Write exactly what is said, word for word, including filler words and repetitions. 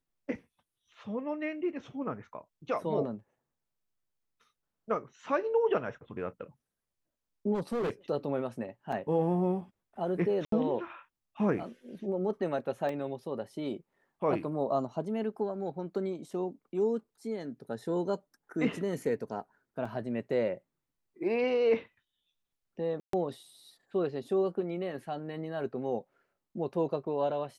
え、その年齢でそうなんですか？じゃあもそうなんです。う、なんか才能じゃないですか、それだったら。もうそうだと思いますね。はい。ああるあ、え、程度、そんな、はあい、もう持って生まれた才能もそうだし、あとはい。もうあの始める子はもう本当に小幼稚園とか小学いちえ、ねん生とかから始めて、ええで、もうしそうですね、小学にねん、さんねんになるともう、もう頭角を現し